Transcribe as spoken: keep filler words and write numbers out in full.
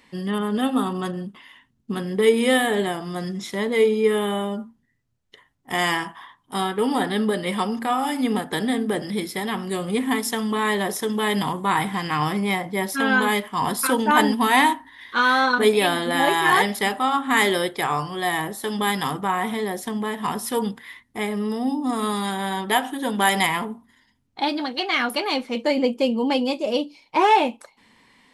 Ờ, nếu mà mình mình đi á, là mình sẽ đi ờ, à ờ, đúng rồi, Ninh Bình thì không có, nhưng mà tỉnh Ninh Bình thì sẽ nằm gần với hai sân bay là sân bay Nội Bài Hà Nội nha, và sân À, bay Thọ Thọ Xuân Thanh Xuân. Hóa. À, Bây em giờ cũng mới là hết. em sẽ có hai lựa chọn là sân bay Nội Bài hay là sân bay Thọ Xuân. Em muốn ờ, đáp xuống sân bay nào? Ê, nhưng mà cái nào cái này phải tùy lịch trình của mình nha chị. Ê,